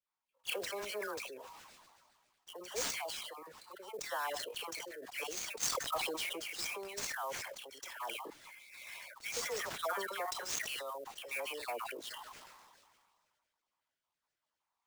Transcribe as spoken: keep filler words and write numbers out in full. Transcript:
Intentionally. In this session, we will dive into the basics of introducing yourself in Italian. This is a fundamental skill in any language.